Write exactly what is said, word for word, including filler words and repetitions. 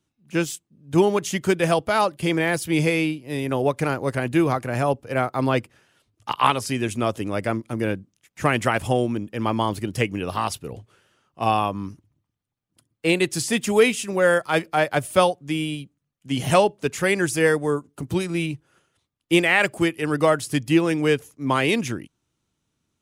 just doing what she could to help out, came and asked me, hey, you know, what can I what can I do? How can I help? And I, I'm like, honestly, there's nothing. Like, I'm I'm going to try and drive home, and, and my mom's going to take me to the hospital. Um, and it's a situation where I, I, I felt the the help, the trainers there were completely inadequate in regards to dealing with my injury.